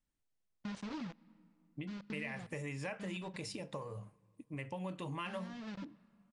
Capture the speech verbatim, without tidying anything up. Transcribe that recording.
Mi- Mira, desde ya te digo que sí a todo. Me pongo en tus manos